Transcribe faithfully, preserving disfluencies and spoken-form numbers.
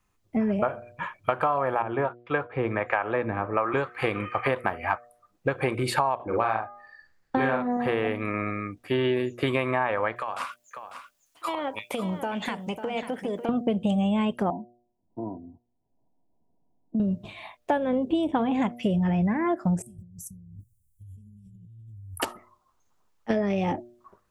นั่นแหละแล้วแล้วก็เวลาเลือกเลือกเพลงในการเล่นนะครับเราเลือกเพลงประเภทไหนครับเลือกเพลงที่ชอบหรือว่าเลือกเพลงที่ที่ง่ายๆเอาไว้ก่อนก่อนถ้าถึงตอนหัดแรกๆก็คือต้องเป็นเพลงง่ายๆก่อนอืมอืมตอนนั้นพี่เขาให้หัดเพลงอะไรนะของอะไรอ่ะ